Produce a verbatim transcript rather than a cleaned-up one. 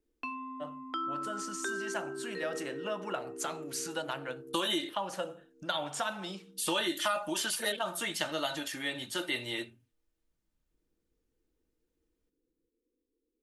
我正是世界上最了解勒布朗詹姆斯的男人，所以号称脑詹迷，所以他不是世界上最强的篮球球员，你这点也